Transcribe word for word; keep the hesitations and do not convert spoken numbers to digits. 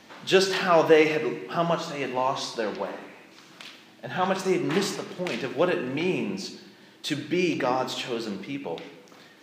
just how they had, how much they had lost their way, and how much they had missed the point of what it means to be God's chosen people.